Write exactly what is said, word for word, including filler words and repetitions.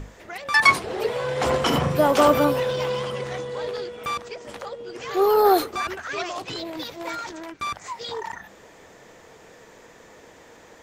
Go, go, go. Oh.